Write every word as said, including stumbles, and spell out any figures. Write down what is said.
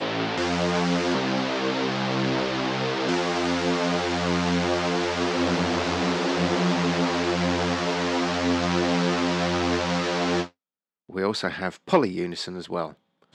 We also have polyunison as well.